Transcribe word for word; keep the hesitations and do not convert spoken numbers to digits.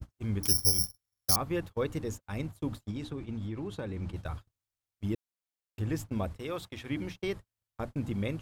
im Mittelpunkt. Da wird heute des Einzugs Jesu in Jerusalem gedacht. Wie es im Evangelisten Matthäus geschrieben steht, hatten die Menschen